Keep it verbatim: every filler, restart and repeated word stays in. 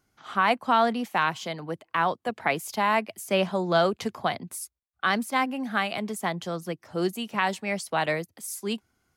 High quality fashion without the price tag. Say hello to Quince. I'm snagging high-end essentials like cozy cashmere sweaters, sleek